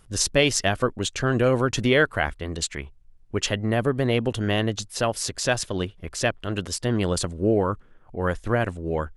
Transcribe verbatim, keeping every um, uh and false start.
The space effort was turned over to the aircraft industry, which had never been able to manage itself successfully except under the stimulus of war or a threat of war.